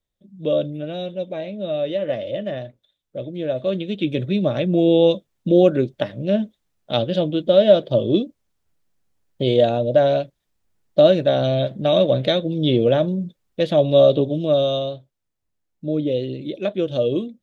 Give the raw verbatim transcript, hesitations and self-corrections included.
bên nó nó bán ờ, giá rẻ nè, rồi cũng như là có những cái chương trình khuyến mãi mua mua được tặng á. Ờ cái xong tôi tới ờ, thử thì ờ, người ta tới người ta nói quảng cáo cũng nhiều lắm, cái xong ờ, tôi cũng ờ, mua về lắp vô thử.